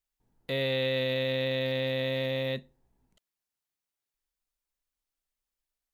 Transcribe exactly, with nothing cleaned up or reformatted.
えー